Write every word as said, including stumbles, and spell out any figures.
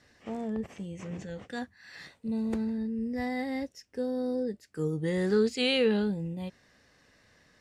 all the seasons of God. Come on, let's go, let's go below zero. And I